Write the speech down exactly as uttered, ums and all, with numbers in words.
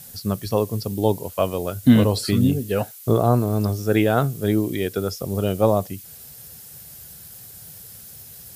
som napísal dokonca blog o favele, mm, o Rossini. Áno, áno, z Ria. V Riu je teda samozrejme veľa tých